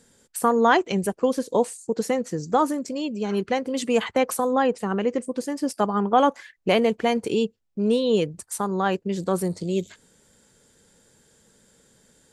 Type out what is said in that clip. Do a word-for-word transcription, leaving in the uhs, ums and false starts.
sunlight in the process of photosynthesis doesn't need، يعني البلانت مش بيحتاج sunlight في عملية الفوتوسينثيس. طبعا غلط، لأن البلانت إيه؟ need sunlight مش doesn't need.